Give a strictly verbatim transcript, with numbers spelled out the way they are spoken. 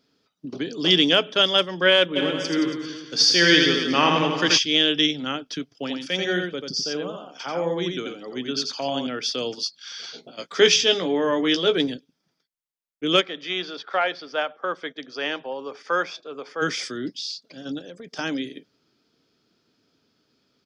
Leading up to unleavened bread, we went through a series of nominal Christianity, not to point fingers, but to say, well, how are we doing? Are we just calling ourselves uh, Christian, or are we living it? We look at Jesus Christ as that perfect example, the first of the first fruits, and every time he